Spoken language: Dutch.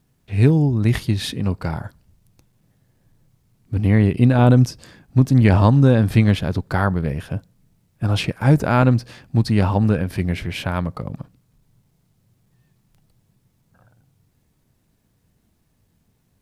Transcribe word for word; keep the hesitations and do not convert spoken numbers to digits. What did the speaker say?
heel lichtjes in elkaar. Wanneer je inademt, moeten je handen en vingers uit elkaar bewegen. En als je uitademt, moeten je handen en vingers weer samenkomen.